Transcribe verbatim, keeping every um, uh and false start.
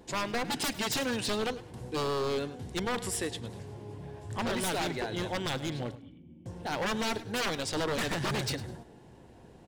Şu anda bir tek geçen oyun sanırım e, Immortal seçmedi. Ama onlar değil, geldi. Onlar değil Immortal. Yani onlar ne oynasalar oynadıkları için.